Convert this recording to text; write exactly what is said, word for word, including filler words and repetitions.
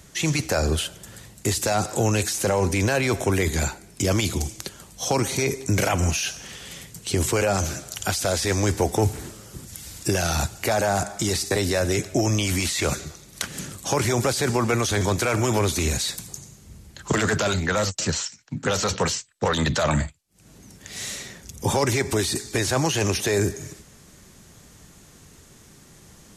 Invitados está un extraordinario colega y amigo, Jorge Ramos, quien fuera hasta hace muy poco la cara y estrella de Univisión. Jorge, un placer volvernos a encontrar. Muy buenos días. Julio, ¿qué tal? Gracias. Gracias por, por invitarme. Jorge, pues pensamos en usted